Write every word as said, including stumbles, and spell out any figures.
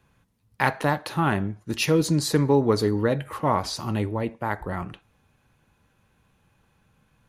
At that time, the chosen symbol was a red cross on a white background.